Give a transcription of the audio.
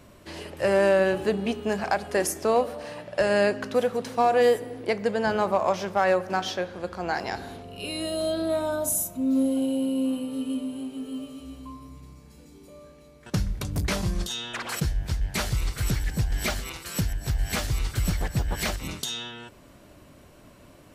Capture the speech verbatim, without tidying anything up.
wybitnych artystów, których utwory jak gdyby na nowo ożywają w naszych wykonaniach.